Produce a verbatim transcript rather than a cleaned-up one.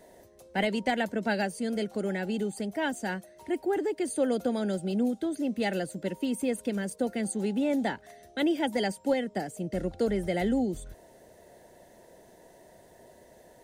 Para evitar la propagación del coronavirus en casa, recuerde que solo toma unos minutos limpiar las superficies que más toca en su vivienda, manijas de las puertas, interruptores de la luz,